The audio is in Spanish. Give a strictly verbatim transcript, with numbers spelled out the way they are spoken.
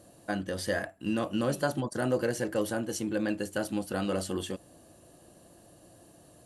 O sea, no, no estás mostrando que eres el causante, simplemente estás mostrando la solución.